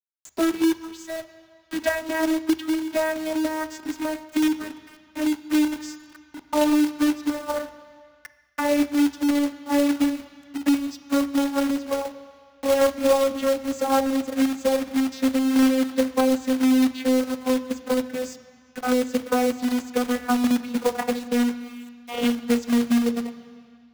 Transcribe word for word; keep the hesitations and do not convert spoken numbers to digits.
Study percent, the dynamic between Danny and Max is my favorite, and it breaks, it always breaks my heart. I agree to it, I agree, the beats broke my heart as well. Well, we all joke the silence and inside each of the weird device and nature of focus focus. I was surprised to discover how many people actually, and this may be the